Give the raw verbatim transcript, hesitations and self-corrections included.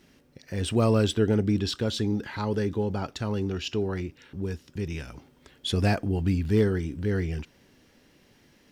as well as they're going to be discussing how they go about telling their story with video. So that will be very, very interesting.